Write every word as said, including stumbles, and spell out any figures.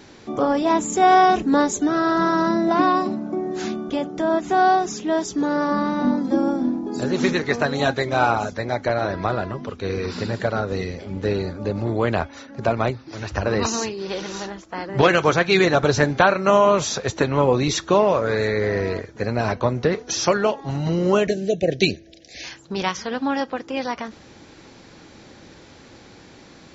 Voy a ser más mala que todos los malos. Es difícil que esta niña tenga tenga cara de mala, ¿no? Porque tiene cara de, de, de muy buena. ¿Qué tal, Mai? Buenas tardes. Muy bien, buenas tardes. Bueno, pues aquí viene a presentarnos este nuevo disco eh, de Nena Conte, Solo muero por ti. Mira, Solo muero por ti es la canción